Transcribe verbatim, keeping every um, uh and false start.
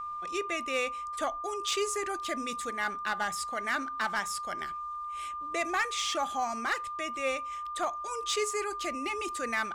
بده تا اون چیزی رو که میتونم عوض کنم عوض کنم. به من شهامت بده تا اون چیزی رو که نمیتونم